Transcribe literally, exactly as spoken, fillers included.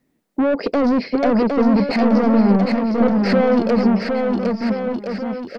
Walk everything, everything depends on him, but pray isn't, pray isn't, pray isn't.